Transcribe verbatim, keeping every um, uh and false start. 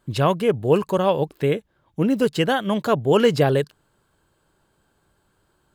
ᱡᱟᱣᱜᱮ ᱵᱚᱞ ᱠᱚᱨᱟᱣ ᱚᱠᱛᱮ ᱩᱱᱤ ᱫᱚ ᱪᱮᱫᱟᱜ ᱱᱚᱝᱠᱟ ᱵᱚᱞ ᱮ ᱡᱟᱞᱮᱫ ?